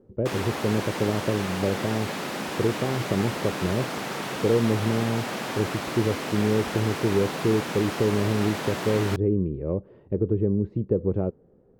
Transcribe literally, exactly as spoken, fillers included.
Takže v tom je taková ta velká skrytá samostatnost, kterou možná trošičku zastíňuje všechny ty věci, které jsou mnohem víc jako zřejmý, jo? Jako to, že musíte pořád